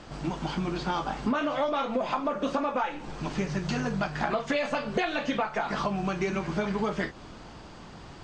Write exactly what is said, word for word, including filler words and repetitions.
Mouhamadou sama baay. man Omar Mouhamadou sama baay. ma fees ak dell ak bàkkaar. ma fees ak dell ak i bàkkaar. te xamuma dee na ko fekk du ko fekk.